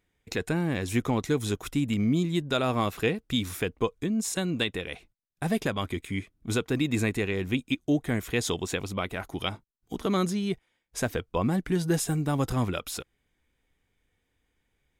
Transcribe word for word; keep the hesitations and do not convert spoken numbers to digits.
Avec le temps, à ce vieux compte-là vous a coûté des milliers de dollars en frais, puis vous ne faites pas une scène d'intérêt. Avec la Banque Q, vous obtenez des intérêts élevés et aucun frais sur vos services bancaires courants. Autrement dit, ça fait pas mal plus de scènes dans votre enveloppe, ça.